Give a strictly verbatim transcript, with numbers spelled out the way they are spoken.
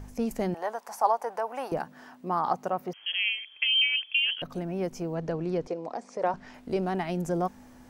تكثيف للاتصالات الدولية مع أطراف الإقليمية والدولية المؤثرة لمنع انزلاق